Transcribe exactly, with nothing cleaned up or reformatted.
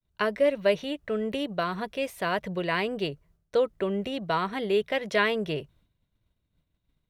अगर वही टुंडी बाँह के साथ बुलाएंगे, तो टुंडी बाँह लेकर जाएंगे।